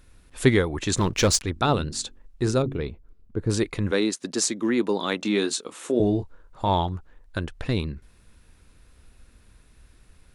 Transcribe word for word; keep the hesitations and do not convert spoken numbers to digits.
A figure which is not justly balanced is ugly, because it conveys the disagreeable ideas of fall, harm, and pain.